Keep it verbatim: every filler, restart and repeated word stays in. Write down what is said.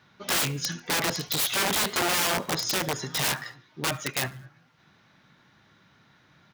Things, but as a distributed denial of service attack once again.